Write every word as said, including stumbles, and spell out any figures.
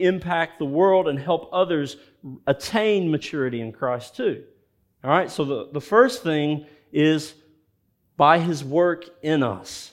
impact the world and help others attain maturity in Christ too. All right, so the, the first thing is by His work in us.